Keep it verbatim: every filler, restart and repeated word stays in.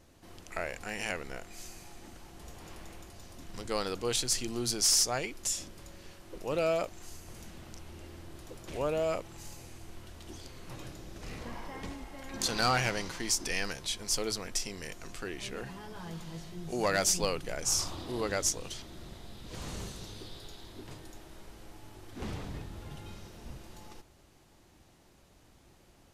Alright, I ain't having that. I'm gonna go into the bushes. He loses sight. What up? What up? So now I have increased damage, and so does my teammate, I'm pretty sure. Ooh, I got slowed, guys. Ooh, I got slowed.